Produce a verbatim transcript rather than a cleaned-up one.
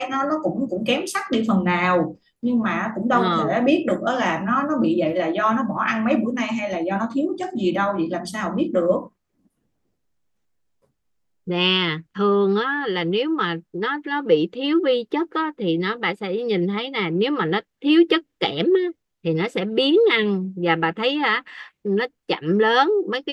nó nó cũng cũng kém sắc đi phần nào, nhưng mà cũng đâu ờ. thể biết được đó là nó nó bị vậy là do nó bỏ ăn mấy bữa nay hay là do nó thiếu chất gì đâu, vậy làm sao biết được. Nè, thường á là nếu mà nó nó bị thiếu vi chất á, thì nó bà sẽ nhìn thấy nè, nếu mà nó thiếu chất kẽm á, thì nó sẽ biếng ăn, và bà thấy á, nó chậm lớn, mấy cái